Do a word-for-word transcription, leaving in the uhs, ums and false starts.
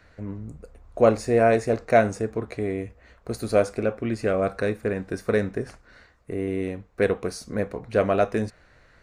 cuál sea ese alcance, porque pues tú sabes que la publicidad abarca diferentes frentes, eh, pero pues me llama la atención